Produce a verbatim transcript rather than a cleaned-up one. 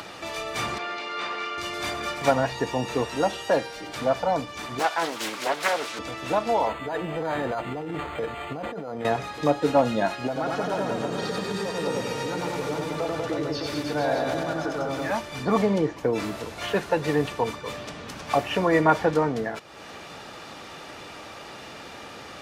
dwanaście punktów dla Szwecji, dla Francji, dla Anglii, dla Georgii, dla Włoch, dla Izraela, dla Litwy, Macedonia, Macedonia, dla Macedonii, Macedonia. Drugie miejsce u widzów, trzysta dziewięć punktów. Otrzymuje Macedonia.